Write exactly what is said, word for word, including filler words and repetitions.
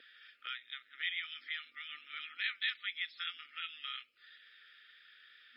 a video of him growing. Well, they'll definitely get something a little, uh,